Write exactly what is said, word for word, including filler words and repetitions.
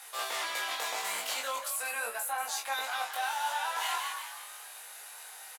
既読スルーがさんじかんあったら